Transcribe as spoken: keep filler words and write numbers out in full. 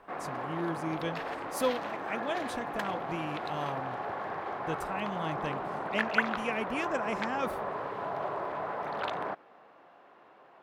some years even. So I, I went and checked out the um, the timeline thing, and and the idea that I have